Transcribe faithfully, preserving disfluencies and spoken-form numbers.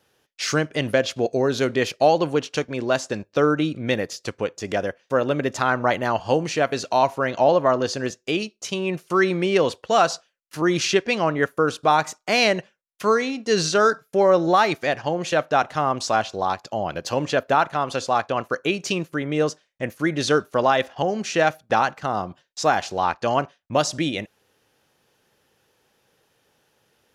shrimp and vegetable orzo dish, all of which took me less than thirty minutes to put together. For a limited time right now, Home Chef is offering all of our listeners eighteen free meals, plus free shipping on your first box and free dessert for life at homechef.com slash locked on. That's homechef.com slash locked on for eighteen free meals and free dessert for life. Homechef.com slash locked on. Must be an